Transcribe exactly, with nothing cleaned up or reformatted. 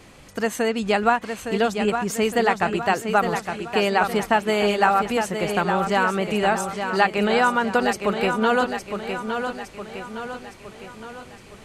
trece de Villalba y los dieciséis de la capital. Vamos, que en las fiestas de Lavapiés, que estamos ya metidas, la que no lleva mantones porque no lo...